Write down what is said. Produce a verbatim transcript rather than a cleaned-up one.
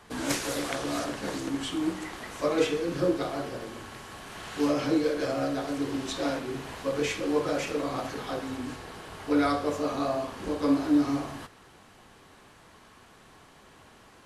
فرشدت فوقعتها وهيأ لها لعله سالم وباشرها في الحليب ولعطفها وطمأنها